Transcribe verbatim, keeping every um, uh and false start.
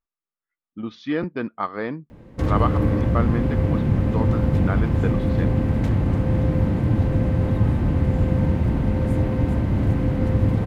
Lucien Den Arène trabaja principalmente como escultor desde finales de los sesenta.